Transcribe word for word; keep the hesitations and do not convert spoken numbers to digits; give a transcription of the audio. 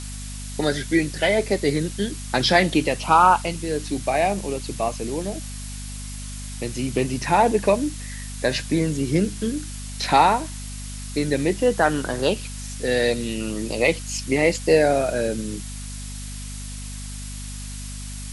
Guck mal, sie spielen Dreierkette hinten. Anscheinend geht der Tar entweder zu Bayern oder zu Barcelona. Wenn sie, wenn sie Tar bekommen, dann spielen sie hinten Tar in der Mitte, dann rechts, ähm, rechts, wie heißt der, ähm,